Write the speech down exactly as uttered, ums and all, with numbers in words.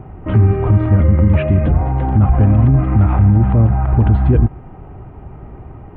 zu Konzerten in die Städte. Nach Berlin, nach Hannover protestierten